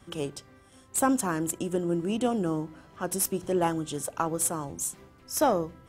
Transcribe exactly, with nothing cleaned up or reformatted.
communicate, sometimes even when we don't know how to speak the languages ourselves. So,